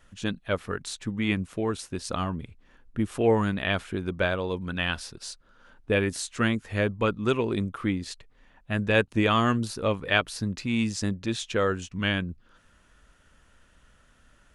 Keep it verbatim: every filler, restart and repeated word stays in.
efforts to reinforce this army before and after the Battle of Manassas, that its strength had but little increased, and that the arms of absentees and discharged men